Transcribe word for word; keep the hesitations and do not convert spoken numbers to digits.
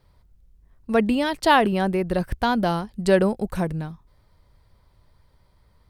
ਵੱਡੀਆਂ ਝਾੜੀਆਂ ਦੇ ਦਰੱਖਤਾਂ ਦਾ ਜੜੋਂ ਉਖੜਨਾ।